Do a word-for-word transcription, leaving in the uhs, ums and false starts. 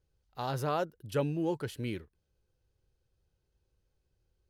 آزاد جموں و کشمیر